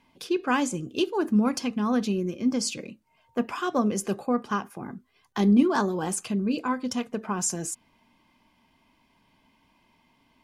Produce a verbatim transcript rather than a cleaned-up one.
keep rising even with more technology in the industry. The problem is the core platform. A new L O S can re-architect the process